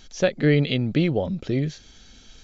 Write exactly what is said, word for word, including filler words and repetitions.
Set green in B one, please.